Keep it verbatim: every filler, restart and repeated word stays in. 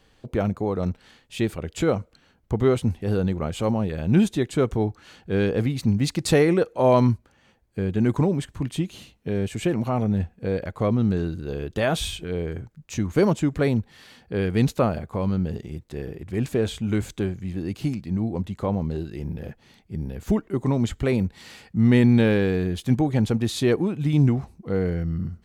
Bjarne Corydon, chefredaktør på Børsen. Jeg hedder Nikolaj Sommer, jeg er nyhedsdirektør på øh, Avisen. Vi skal tale om øh, den økonomiske politik. Øh, Socialdemokraterne øh, er kommet med øh, deres øh, tyve femogtyve-plan. Øh, Venstre er kommet med et, øh, et velfærdsløfte. Vi ved ikke helt endnu, om de kommer med en, øh, en fuld økonomisk plan. Men øh, Sten Bock, som det ser ud lige nu, øh,